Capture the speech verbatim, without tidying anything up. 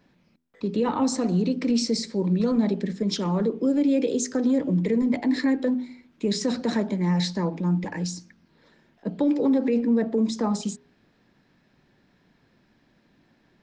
Die D A sal hierdie krisis formeel na die provinsiale owerhede eskaleer om dringende ingryping, deursigtigheid en herstelplan te eis. 'n Pomponderbreking by pompstasies